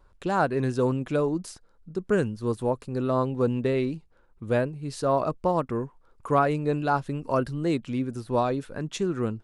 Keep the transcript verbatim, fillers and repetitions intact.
Clad in his own clothes, the prince was walking along one day when he saw a potter crying and laughing alternately with his wife and children.